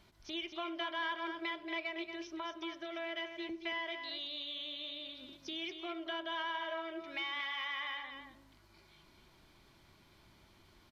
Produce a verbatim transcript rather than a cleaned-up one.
Circumdadaront med megemitus matis dolores infergi, circumdadaront med